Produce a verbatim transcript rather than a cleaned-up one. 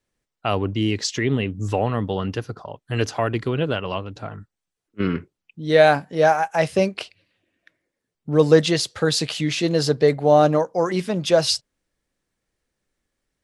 uh, would be extremely vulnerable and difficult. And it's hard to go into that a lot of the time. Mm. Yeah. Yeah. I think religious persecution is a big one, or, or even just